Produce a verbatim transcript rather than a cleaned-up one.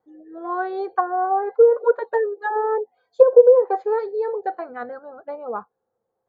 โอ๊ยตายเพื่อนกูจะแต่งงานเชี่ยกูไม่อยากจะเชื่อไอ้เหี้ยมึงจะแต่งงานได้ไงได้ไงวะ